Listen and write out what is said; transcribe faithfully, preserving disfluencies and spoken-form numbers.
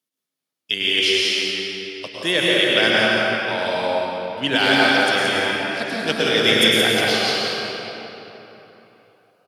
És a térben a világ, hát gyakorlatilag egy négyzetszállás.